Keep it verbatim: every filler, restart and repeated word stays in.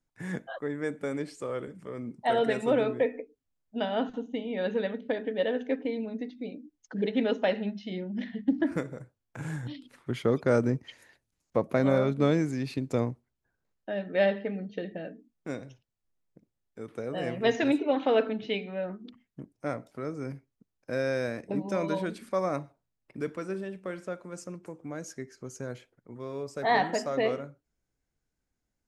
Ficou inventando história pra, pra Ela criança demorou pra. dormir. Nossa, sim, eu lembro que foi a primeira vez que eu fiquei muito, tipo, descobri que meus pais mentiam. Fico chocado, hein? Papai Noel Nossa, não existe, então. ai, ai, fiquei muito chocada. É, eu até É, lembro mas foi muito dessa. bom falar contigo. Eu, Ah, prazer. É, eu então, deixa eu vou. te falar. Depois a gente pode estar conversando um pouco mais. O que que você acha? Eu vou sair pra Ah, pode almoçar ser. agora.